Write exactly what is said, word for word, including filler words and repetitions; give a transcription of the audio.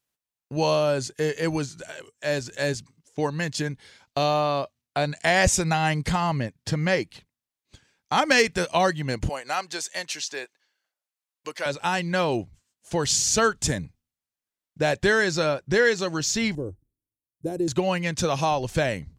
was it, it was as as aforementioned uh, an asinine comment to make. I made the argument point, and I'm just interested because I know for certain that there is a there is a receiver that is going into the Hall of Fame.